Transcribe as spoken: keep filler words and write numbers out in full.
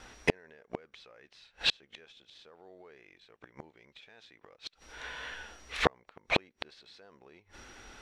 Internet websites suggested several ways of removing chassis rust, from complete disassembly